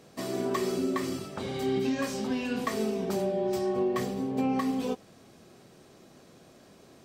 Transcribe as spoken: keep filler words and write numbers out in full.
diez mil